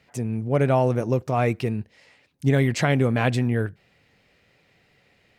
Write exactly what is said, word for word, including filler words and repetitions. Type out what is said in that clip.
and what did all of it look like? And, you know, you're trying to imagine your